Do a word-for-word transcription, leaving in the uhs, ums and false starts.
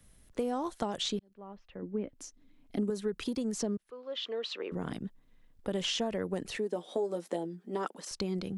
They all thought she had lost her wits and was repeating some foolish nursery rhyme, but a shudder went through the whole of them notwithstanding.